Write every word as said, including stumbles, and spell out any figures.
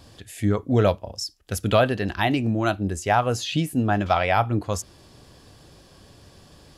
für Urlaub aus. Das bedeutet, in einigen Monaten des Jahres schießen meine variablen Kosten